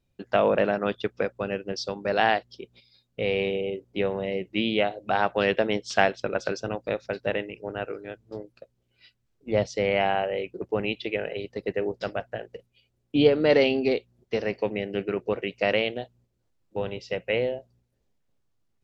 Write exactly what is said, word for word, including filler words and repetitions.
alta hora de la noche puedes poner Nelson Velázquez, eh, Diomedes Díaz, vas a poner también salsa, la salsa no puede faltar en ninguna reunión nunca, ya sea del grupo Nietzsche, que me dijiste que te gustan bastante. Y en merengue te recomiendo el grupo Rica Arena, Bonnie Cepeda,